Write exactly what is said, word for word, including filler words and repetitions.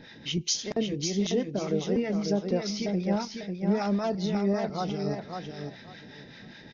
égyptienne dirigée par le réalisateur syrien Muhammad Zuhair Rajab.